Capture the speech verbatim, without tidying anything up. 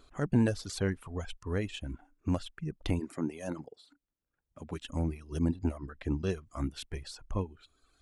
Carbon necessary for respiration must be obtained from the animals, of which only a limited number can live on the space supposed.